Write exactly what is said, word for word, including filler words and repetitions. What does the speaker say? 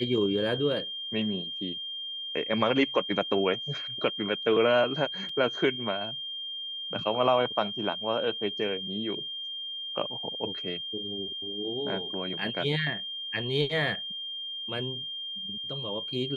อยู่อยู่แล้วด้วยไม่มีพี่เอ็มมาก็รีบกดปิดประตูเลยกดปิดประตูแล้วแล้วขึ้นมาแต่เขามาเล่าให้ฟังทีหลังว่าเออเคยเจออย่างนี้อยู่ก็โอ้โหโอเคโอ้โหน่ากลัวอยู่เหมือนกันอันเนี้ยอันเนี้ยมันต้องบอกว่าพีค